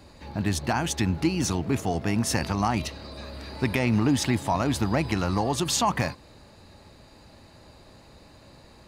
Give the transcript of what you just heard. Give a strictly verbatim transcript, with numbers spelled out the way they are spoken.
and is doused in diesel before being set alight. The game loosely follows the regular laws of soccer.